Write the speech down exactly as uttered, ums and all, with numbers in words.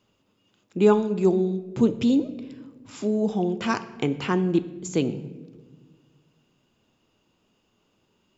Leong Yoon Pin, Foo Hong Tatt, and Tan Lip Seng.